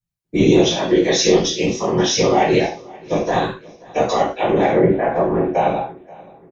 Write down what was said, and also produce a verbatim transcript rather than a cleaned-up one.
vídeos, aplicacions, informació vària, tota d'acord amb la realitat augmentada.